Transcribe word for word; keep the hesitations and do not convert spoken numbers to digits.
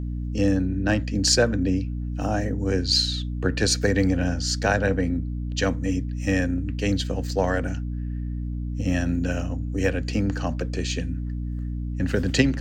In nineteen seventy, I was participating in a skydiving jump meet in Gainesville, Florida, and uh, we had a team competition. And for the team